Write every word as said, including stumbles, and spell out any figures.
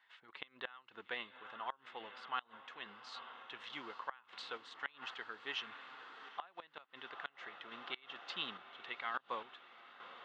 who came down to the bank with an armful of smiling twins to view a craft so strange to her vision, I went up into the country to engage a team to take our boat